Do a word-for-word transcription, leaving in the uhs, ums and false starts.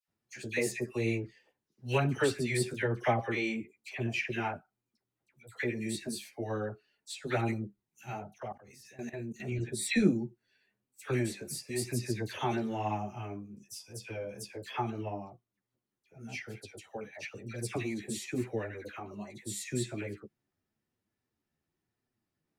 Just basically, one person's use of their property can should not create a nuisance for surrounding uh, properties, and, and and you can sue for nuisance. Nuisance is a common law. Um, it's, it's a it's a common law. I'm not sure if it's a tort actually, but it's something you can sue for under the common law. You can sue somebody for